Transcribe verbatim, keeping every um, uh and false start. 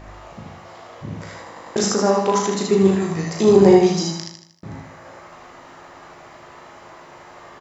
Рассказала то, что тебя не любит и ненавидит.